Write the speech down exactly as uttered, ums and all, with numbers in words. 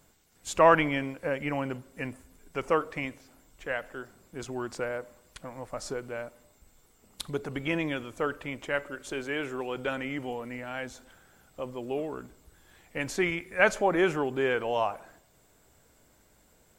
starting in uh, you know in the in the thirteenth chapter is where it's at. I don't know if I said that, but the beginning of the thirteenth chapter, it says Israel had done evil in the eyes of the Lord. And see, that's what Israel did a lot.